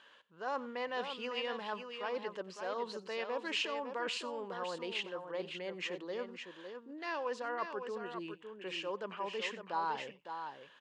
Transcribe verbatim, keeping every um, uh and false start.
The men of Helium have prided themselves that they have ever shown Barsoom how a nation of red men should live. Now is our opportunity to show them how they should die.